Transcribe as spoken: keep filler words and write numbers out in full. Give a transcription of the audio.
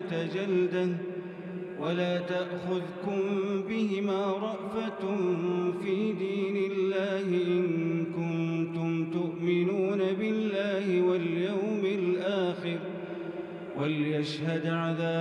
جلدة ولا تأخذكم بهما رأفة في دين الله إن كنتم تؤمنون بالله واليوم الآخر وليشهد عذاب